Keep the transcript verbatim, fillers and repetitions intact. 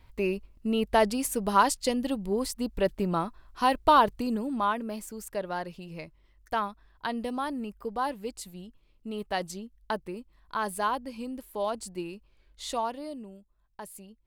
ਤੇ ਨੇਤਾਜੀ ਸੁਭਾਸ਼ ਚੰਦਰ ਬੋਸ ਦੀ ਪ੍ਰਤਿਮਾ ਹਰ ਭਾਰਤੀ ਨੂੰ ਮਾਣ ਮਹਿਸੂਸ ਕਰਵਾ ਰਹੀ ਹੈ, ਤਾਂ ਅੰਡਮਾਨ ਨਿਕੋਬਾਰ ਵਿੱਚ ਵੀ ਨੇਤਾਜੀ ਅਤੇ ਆਜ਼ਾਦ ਹਿੰਦ ਫੌਜ ਦੇ ਸ਼ੌਰਯ ਨੂੰ ਅਸੀਂ